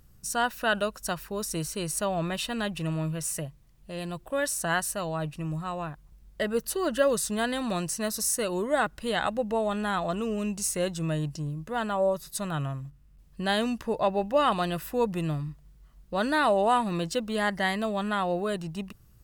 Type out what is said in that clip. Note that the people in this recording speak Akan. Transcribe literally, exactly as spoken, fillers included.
Safra doctor fo say say say o mehwe na dwene mo hwe se e no kor saa se o adwene mu hawa ebetu odwa wosunya ne montene so se owura pe a abobo wona one won di sa adwuma yidin bra na wo toto na no na mpo obobo amanyefo binom wona wo ahomegye bia dan na wona wo adidi